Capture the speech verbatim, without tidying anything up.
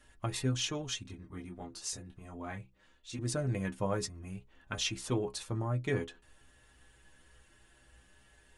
I feel sure she didn't really want to send me away. She was only advising me, as she thought, for my good.